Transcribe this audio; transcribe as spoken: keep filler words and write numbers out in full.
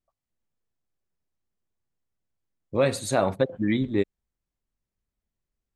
Ouais, c'est ça. En fait, lui, il est...